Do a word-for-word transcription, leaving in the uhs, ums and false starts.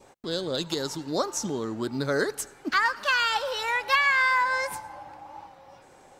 Well, I guess once more wouldn't hurt. Okay, here goes.